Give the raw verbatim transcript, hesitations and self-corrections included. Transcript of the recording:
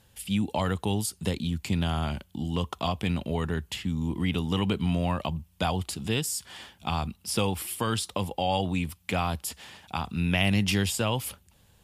few articles that you can uh, look up in order to read a little bit more about this. Um, so first of all, we've got uh, Manage Yourself.